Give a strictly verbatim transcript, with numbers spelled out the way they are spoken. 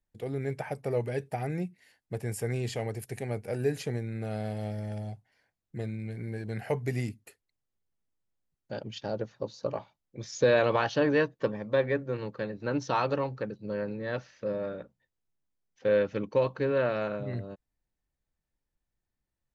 بتقول له ان انت حتى لو بعدت عني ما تنسانيش، او ما تفتكر، ما تقللش من آه، من من من حب ليك. لا مش عارفها بصراحة، بس أنا بعشقك ديت بحبها جدا، وكانت نانسي عجرم كانت مغنية في في في لقاء كده. مم.